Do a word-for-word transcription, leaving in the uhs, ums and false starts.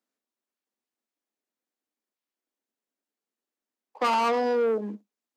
Qual